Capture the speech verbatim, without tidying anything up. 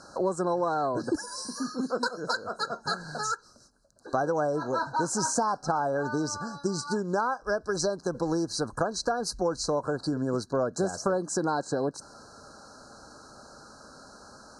wasn't allowed. By the way, this is satire. These these do not represent the beliefs of Crunch Time Sports Talk or Cumulus Broadcasting. Just Frank Sinatra, which...